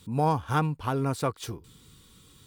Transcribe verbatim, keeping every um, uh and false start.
म हाम फाल्न सक्छु।